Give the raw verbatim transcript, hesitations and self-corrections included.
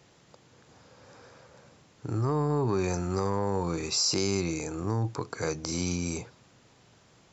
новые новые серии ну погоди